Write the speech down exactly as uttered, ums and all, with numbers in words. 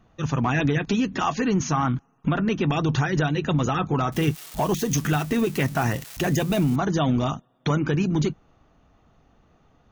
फरमाया गया कि ये काफिर इंसान मरने के बाद उठाए जाने का मजाक उड़ाते और उसे झुठलाते हुए कहता है, क्या जब मैं मर जाऊंगा तो अनकरीब मुझे